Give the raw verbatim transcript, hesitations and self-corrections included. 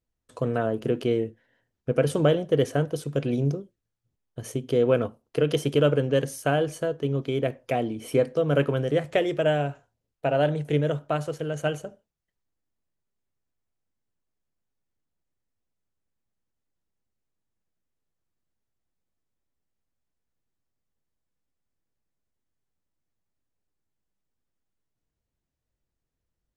con nada. Y creo que me parece un baile interesante, súper lindo. Así que bueno, creo que si quiero aprender salsa, tengo que ir a Cali, ¿cierto? ¿Me recomendarías Cali para, para dar mis primeros pasos en la salsa?